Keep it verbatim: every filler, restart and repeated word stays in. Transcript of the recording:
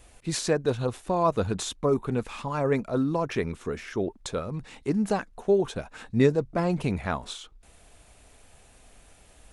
He said that her father had spoken of hiring a lodging for a short term in that quarter near the banking house.